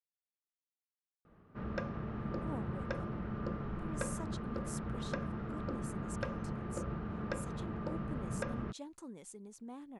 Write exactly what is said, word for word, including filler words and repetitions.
Poor Wickham. There is such an expression of goodness in his countenance, such an openness and gentleness in his manner.